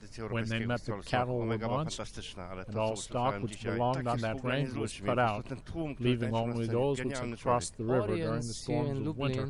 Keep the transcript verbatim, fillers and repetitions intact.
when they met the cattle of Mons, and all stock which belonged on that range was cut out, leaving only those which had crossed the river during the storms of winter.